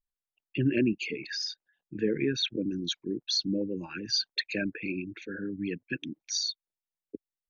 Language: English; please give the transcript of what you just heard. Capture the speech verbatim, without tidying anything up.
In any case, various women's groups mobilized to campaign for her readmittance.